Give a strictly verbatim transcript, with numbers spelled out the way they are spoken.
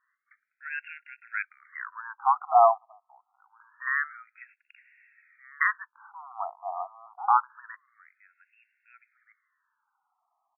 When you talk about people, as a team right now, obviously